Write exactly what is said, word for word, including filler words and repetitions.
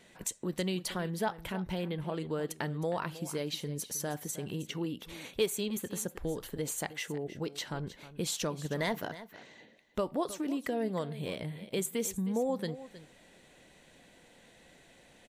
With the new Time's Up campaign in Hollywood and more accusations surfacing each week, it seems that the support for this sexual witch hunt is stronger than ever. But what's really going on here? Is this more than